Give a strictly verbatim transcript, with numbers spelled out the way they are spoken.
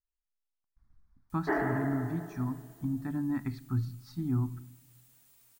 Post la renoviĝo interne ekspozicio